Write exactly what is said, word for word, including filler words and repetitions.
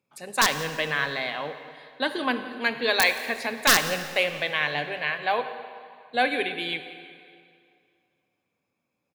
ฉันจ่ายเงินไปนานแล้วแล้วคือมันมันคืออะไรฉันจ่ายเงินเต็มไปนานแล้วด้วยนะแล้วแล้วอยู่ดีๆ